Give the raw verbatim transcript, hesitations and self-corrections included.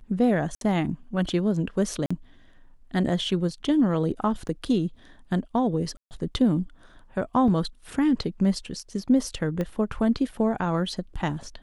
Vera sang when she wasn't whistling, and as she was generally off the key and always off the tune, her almost frantic mistress dismissed her before twenty-four hours had passed.